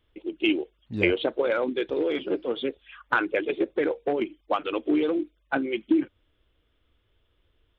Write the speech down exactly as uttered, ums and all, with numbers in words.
ejecutivo. Yeah. Ellos se apoderaron de todo eso, entonces, ante el desespero, hoy, cuando no pudieron admitir